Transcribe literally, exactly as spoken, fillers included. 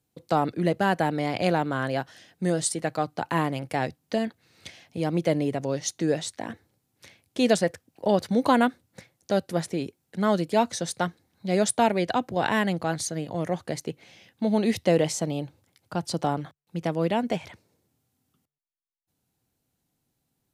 ottaa ylipäätään meidän elämään ja myös sitä kautta äänen käyttöön ja miten niitä voisi työstää. Kiitos, että oot mukana. Toivottavasti nautit jaksosta ja jos tarvit apua äänen kanssa, niin on rohkeasti muhun yhteydessä, niin katsotaan mitä voidaan tehdä.